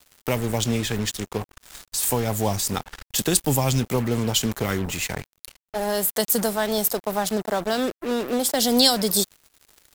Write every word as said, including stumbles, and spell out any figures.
sprawy ważniejsze niż tylko swoja własna. Czy to jest poważny problem w naszym kraju dzisiaj? Zdecydowanie jest to poważny problem. Myślę, że nie od dziś.